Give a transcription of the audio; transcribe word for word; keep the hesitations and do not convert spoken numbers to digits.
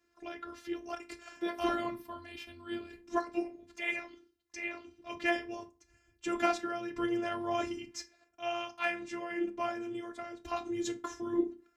like or feel like our own formation, really. Damn, damn. Okay, well, Joe Coscarelli bringing that raw heat. Uh, I am joined by the New York Times pop music crew.